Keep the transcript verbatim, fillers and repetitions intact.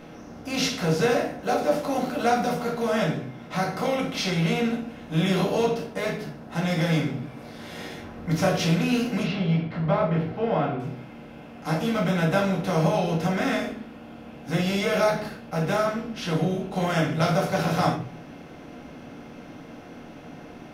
איש כזה, לאו דווקא כהן, הכל כשרים לראות את הנגעים. מצד שני, מי שיקבע בפועל האם הבן אדם הוא טהור או טמא, זה יהיה רק אדם שהוא כהן, לאו דווקא חכם.